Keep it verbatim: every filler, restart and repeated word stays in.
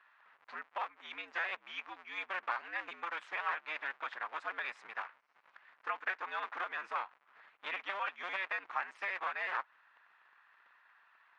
불법 이민자의 미국 유입을 막는 임무를 수행하게 될 것이라고 설명했습니다. 트럼프 대통령은 그러면서 일 개월 유예된 관세에 관해